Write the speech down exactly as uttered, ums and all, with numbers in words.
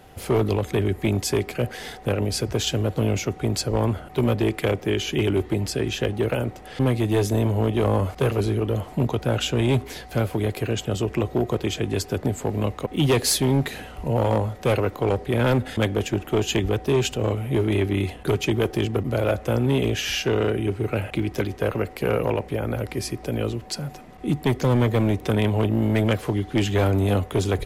Föld alatt lévő pincékre természetesen, mert nagyon sok pince van, tömedékelt és élő pince is egyaránt. Megjegyezném, hogy a tervezőiroda munkatársai fel fogják keresni az ott lakókat és egyeztetni fognak. Igyekszünk a tervek alapján megbecsült költségvetést a jövő évi költségvetésbe beletenni és jövőre kiviteli tervek alapján elkészíteni az utcát. Itt még talán megemlíteném, hogy még meg fogjuk vizsgálni a közlekedési